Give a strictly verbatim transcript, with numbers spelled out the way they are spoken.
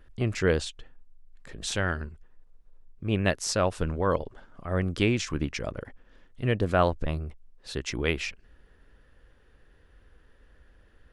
interest, concern mean that self and world are engaged with each other in a developing situation.